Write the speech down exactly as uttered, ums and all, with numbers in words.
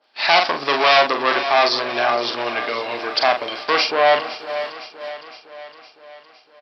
half of the weld that we're depositing now is going to go over top of the first weld.